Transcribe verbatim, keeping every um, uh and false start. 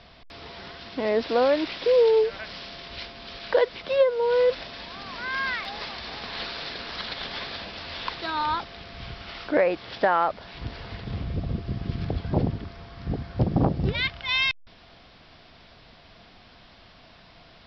There's Lauren skiing. Good skiing, Lauren. Stop. Great stop.